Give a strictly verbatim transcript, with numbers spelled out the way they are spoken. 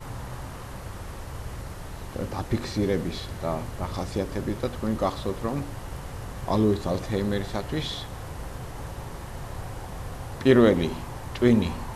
დაფიქსირების და დახასიათებით და თქვენ გახსოვთ რომ ალოის ალცჰაიმერისათვის პირველი ტვინი